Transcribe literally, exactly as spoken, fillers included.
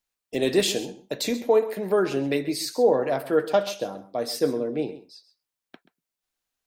In addition, a two-point conversion may be scored after a touchdown by similar means.